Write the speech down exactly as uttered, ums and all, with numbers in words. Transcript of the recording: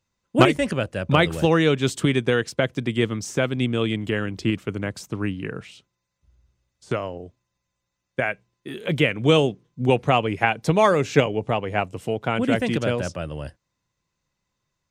What Mike, do you think about that, by Mike the way? Florio just tweeted they're expected to give him seventy million dollars guaranteed for the next three years. So that, again, we'll, we'll probably have, tomorrow's show, we'll probably have the full contract details. What do you think details. about that, by the way?